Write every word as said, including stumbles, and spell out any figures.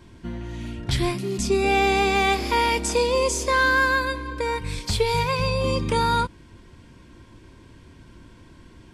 纯洁吉祥的雪与狗。